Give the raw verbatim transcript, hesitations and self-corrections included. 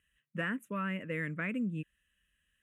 That's why they're inviting you